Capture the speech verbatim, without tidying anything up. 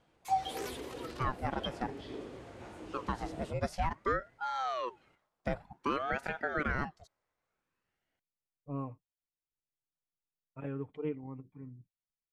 Cierra, te cierra. Entonces, es un desierto. Te, te muestra coordenadas. اه ايوه دكتورين هو دكتورين